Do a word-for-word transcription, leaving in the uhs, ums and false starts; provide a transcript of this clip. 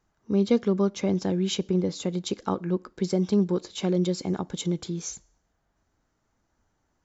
Major global trends are reshaping the strategic outlook, presenting both challenges and opportunities.